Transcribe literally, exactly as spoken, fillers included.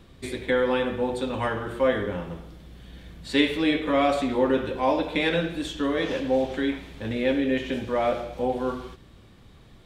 The Carolina boats in the harbor fired on them. Safely across, he ordered all the cannons destroyed at Moultrie and the ammunition brought over